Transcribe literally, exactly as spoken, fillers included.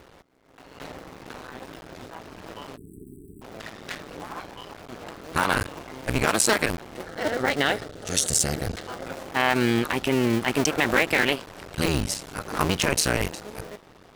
Hannah, have you got a second? Uh, right now? Just a second. Um, I can I can take my break early. Please, I'll meet you outside.